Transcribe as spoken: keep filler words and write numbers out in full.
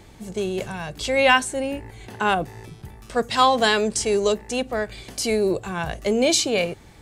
the uh, curiosity, uh, propel them to look deeper, to uh, initiate